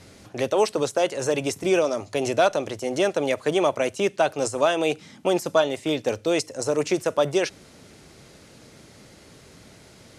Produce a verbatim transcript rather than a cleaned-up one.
Для того, чтобы стать зарегистрированным кандидатом, претендентом, необходимо пройти так называемый муниципальный фильтр, то есть заручиться поддержкой